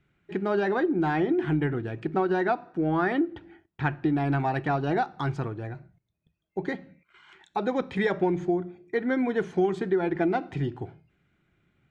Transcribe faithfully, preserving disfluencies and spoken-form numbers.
कितना हो जाएगा भाई, नाइन हंड्रेड हो जाएगा। कितना हो जाएगा, पॉइंट थर्टी नाइन हमारा क्या हो जाएगा, आंसर हो जाएगा। ओके, अब देखो थ्री अपॉन फोर, इट में मुझे फोर से डिवाइड करना थ्री को।